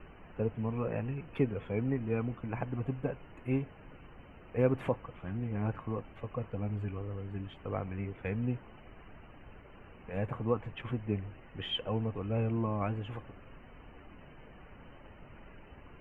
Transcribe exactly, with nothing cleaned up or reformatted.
تالت مرة يعني كده فاهمني، اللي هي ممكن لحد ما تبدأ ايه هي بتفكر فاهمني، يعني هتاخد وقت تفكر طب انزل ولا ما انزلش، طب اعمل ايه فاهمني، يعني هتاخد وقت تشوف الدنيا، مش اول ما تقول لها يلا عايز اشوفك